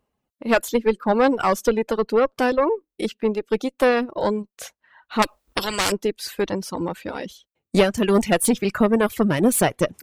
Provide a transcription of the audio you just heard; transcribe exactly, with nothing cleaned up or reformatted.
Herzlich willkommen aus der Literaturabteilung. Ich bin die Brigitte und habe Romantipps für den Sommer für euch. Ja, und hallo und herzlich willkommen auch von meiner Seite.